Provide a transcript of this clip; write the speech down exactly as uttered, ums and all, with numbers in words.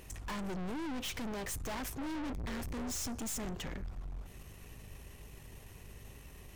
Avenue, which connects Daphne with Athens city center.